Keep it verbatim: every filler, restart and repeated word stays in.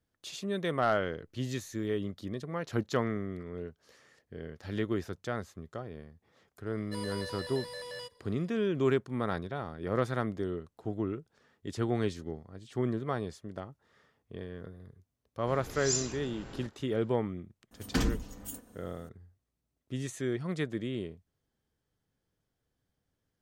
칠십 년대 말 비지스의 인기는 정말 절정을 예, 달리고 있었지 않습니까? 예. 그러면서도 본인들 노래뿐만 아니라 여러 사람들 곡을 제공해주고 아주 좋은 일도 많이 했습니다. 예, 바바라 스트라이샌드의 이 길티 앨범 자체를 어, 비지스 형제들이